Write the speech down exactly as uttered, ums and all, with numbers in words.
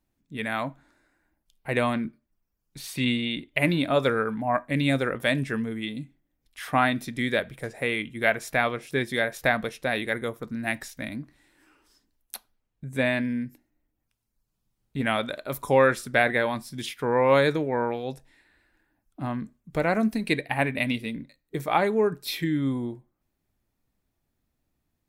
You know, I don't see any other Mar- any other Avenger movie trying to do that because, hey, you got to establish this, you got to establish that, you got to go for the next thing. Then, you know, of course, the bad guy wants to destroy the world. Um, but I don't think it added anything. If I were to